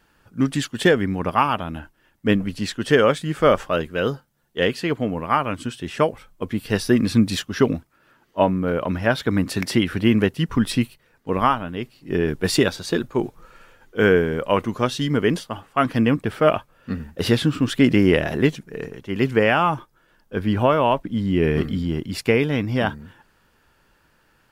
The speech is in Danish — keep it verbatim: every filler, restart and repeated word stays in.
Nu diskuterer vi Moderaterne, men vi diskuterer også lige før Frederik Vad. Jeg er ikke sikker på, at Moderaterne synes, det er sjovt at blive kastet ind i sådan en diskussion om, øh, om herskermentalitet, for det er en værdipolitik, Moderaterne ikke øh, baserer sig selv på. Øh, og du kan også sige med Venstre, Frank har nævnt det før, mm. altså jeg synes måske, det er lidt, øh, det er lidt værre. Vi er højere op i, øh, mm. i, i skalaen her. Mm.